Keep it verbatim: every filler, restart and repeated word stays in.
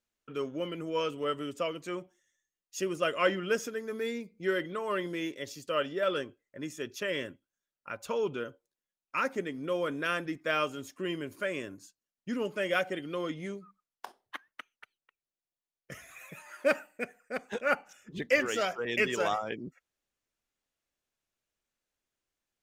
the woman who was, wherever he was talking to, she was like, are you listening to me? You're ignoring me. And she started yelling. And he said, Chan, I told her, I can ignore ninety thousand screaming fans. You don't think I can ignore you? it's a, it's a, line.